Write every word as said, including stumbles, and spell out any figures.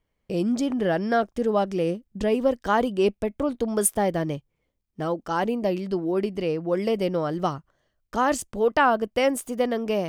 Engine run ಆಗ್ತಿರುವಾಗ್ಲೇ driver ಕಾರಿಗೆ petrol ತುಂಬಿಸ್ತಾ ಇದಾನೆ. ನಾವ್ ಕಾರಿಂದ ಇಳ್ದು ಓಡಿದ್ರೆ ಒಳ್ಳೇದೇನೋ ಅಲ್ವಾ? ಕಾರ್ ಸ್ಫೋಟ ಆಗತ್ತೆ ಅನ್ಸ್ತಿದೆ ನಂಗೆ.